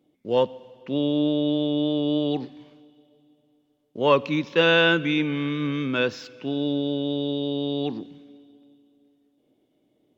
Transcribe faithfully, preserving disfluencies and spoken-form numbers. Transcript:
والطور وكتاب مسطور